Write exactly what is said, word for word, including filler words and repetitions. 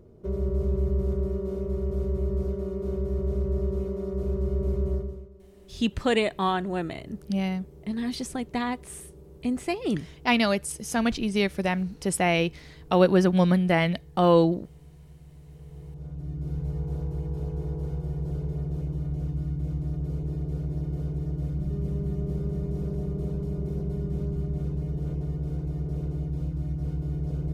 He put it on women. Yeah. And I was just like, that's insane. I know, it's so much easier for them to say, oh, it was a woman, than, oh.